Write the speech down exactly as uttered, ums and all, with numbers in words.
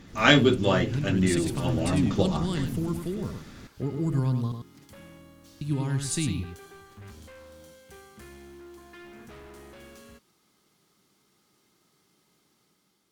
I would like a new alarm clock. Or order online. U R C.